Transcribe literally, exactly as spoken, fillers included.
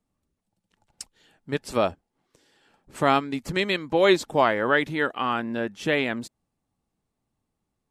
mitzvah from the Tamimim Boys Choir right here on uh, J M.